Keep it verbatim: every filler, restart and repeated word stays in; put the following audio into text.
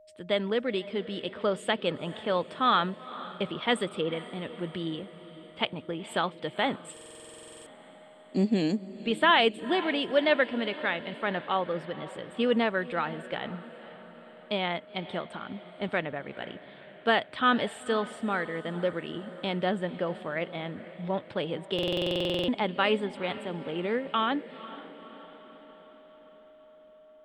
Then Liberty could be a close second and kill Tom if he hesitated, and it would be technically self-defense. Mm-hmm. Besides, Liberty would never commit a crime in front of all those witnesses. He would never draw his gun and and kill Tom in front of everybody. But Tom is still smarter than Liberty and doesn't go for it and won't play his game. Advises Ransom later on